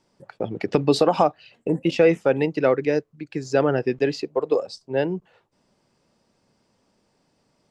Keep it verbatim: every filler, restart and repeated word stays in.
فاهمك. طب بصراحة انت شايفة ان انت لو رجعت بيك الزمن هتدرسي برضو اسنان؟